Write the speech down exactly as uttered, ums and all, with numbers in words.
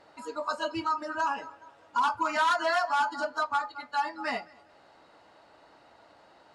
किसी को फसल बीमा मिल रहा है। आपको याद है भारतीय जनता पार्टी के टाइम में